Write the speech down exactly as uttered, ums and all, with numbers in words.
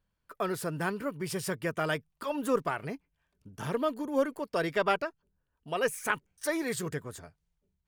अनुसन्धान र विशेषज्ञतालाई कमजोर पार्ने धर्मगुरुहरूको तरिकाबाट मलाई साँच्चै रिस उठेको छ।